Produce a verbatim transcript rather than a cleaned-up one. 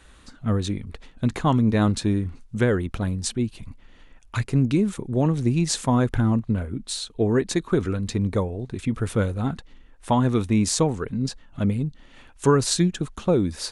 I resumed, and calming down to very plain speaking. I can give one of these five-pound notes, or its equivalent in gold, if you prefer that, five of these sovereigns, I mean, for a suit of clothes